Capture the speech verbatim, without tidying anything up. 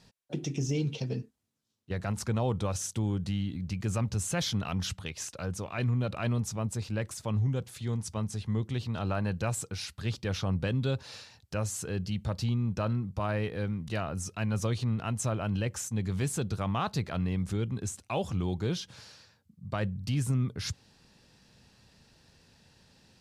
bitte gesehen, Kevin? Ja, ganz genau, dass du die, die gesamte Session ansprichst. Also hunderteinundzwanzig Lecks von hundertvierundzwanzig möglichen. Alleine das spricht ja schon Bände, dass äh, die Partien dann bei ähm, ja, einer solchen Anzahl an Lecks eine gewisse Dramatik annehmen würden, ist auch logisch. Bei diesem Spiel